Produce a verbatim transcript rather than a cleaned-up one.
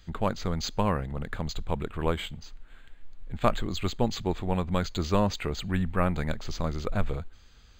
and quite so inspiring when it comes to public relations. In fact, it was responsible for one of the most disastrous rebranding exercises ever,